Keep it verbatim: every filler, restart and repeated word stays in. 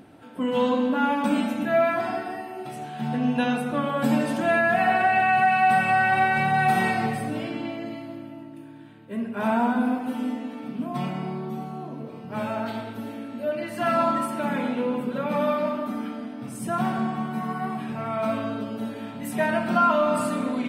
Broke my restraints, and that's gonna distract me. And I know I don't deserve this kind of love. Somehow this kind of love so